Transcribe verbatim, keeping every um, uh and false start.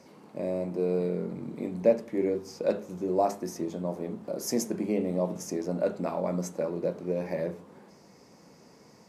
And uh, in that period, at the last decision of him, uh, since the beginning of the season, at now, I must tell you that they have